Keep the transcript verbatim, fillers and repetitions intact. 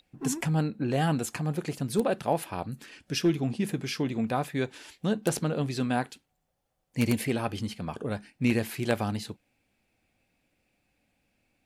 Das mhm. kann man lernen, das kann man wirklich dann so weit drauf haben. Beschuldigung hierfür, Beschuldigung dafür, ne, dass man irgendwie so merkt, nee, den Fehler habe ich nicht gemacht oder nee, der Fehler war nicht so.